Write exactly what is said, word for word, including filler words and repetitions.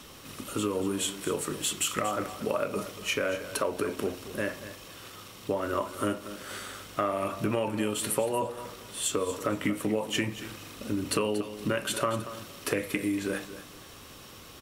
As always, feel free to subscribe, whatever, share, tell people, eh, why not, eh? Uh, there are more videos to follow, so thank you for watching, and until next time, take it easy.